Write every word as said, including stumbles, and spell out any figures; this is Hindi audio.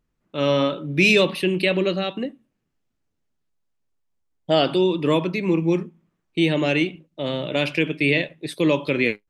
बी ऑप्शन क्या बोला था आपने? हाँ, तो द्रौपदी मुर्मू ही हमारी अ, राष्ट्रपति है, इसको लॉक कर दिया